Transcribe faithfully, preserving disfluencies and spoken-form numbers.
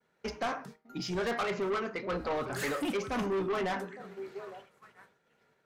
esta, y si no te parece buena te cuento otra, pero esta es muy buena.